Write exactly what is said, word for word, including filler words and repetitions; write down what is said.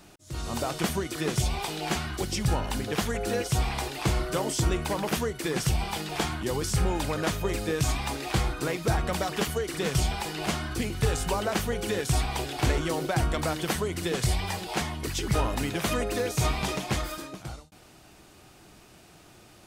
I'm about to freak this. What you want me to freak this? Don't sleep, I'ma freak this. Yo, it's smooth when I freak this. Lay back, I'm about to freak this. Peep this while I freak this. Lay on back, I'm about to freak this. What you want me to freak this?